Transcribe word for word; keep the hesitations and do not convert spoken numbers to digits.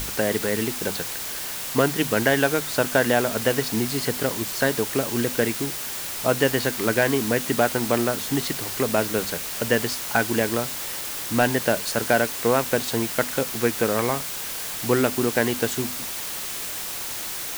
तयारी भइरहेको रहेछ। मन्त्री भण्डारी लगायत सरकार ल्याला अध्यादेश निजी क्षेत्र उत्साहित होक्ला उल्लेख गरेको अध्यादेशक लगानी मैत्री वातावरण बन्ला सुनिश्चित होक्ला बाजल रहेछ। अध्यादेश आगु ल्याग्ला मान्यता सरकारक प्रभावकारी सँगै कटक उपयुक्त रहला बोल्ला कुरोकानी तसु